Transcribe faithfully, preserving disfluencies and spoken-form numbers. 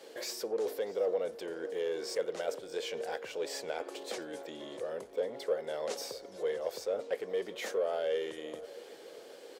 Next little thing that I want to do is get the mouse position actually snapped to the drone things. Right now it's way offset. I could maybe try